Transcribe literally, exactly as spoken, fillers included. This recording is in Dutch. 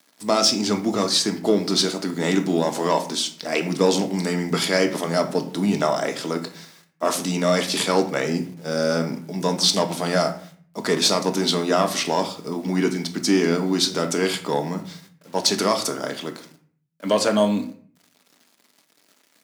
informatie in zo'n boekhoudsysteem komt, dus er gaat natuurlijk een heleboel aan vooraf. Dus ja, je moet wel zo'n onderneming begrijpen van ja, wat doe je nou eigenlijk? Waar verdien je nou echt je geld mee? Um, om dan te snappen van ja, oké, okay, er staat wat in zo'n jaarverslag. Uh, hoe moet je dat interpreteren? Hoe is het daar terechtgekomen? Wat zit erachter eigenlijk? En wat zijn dan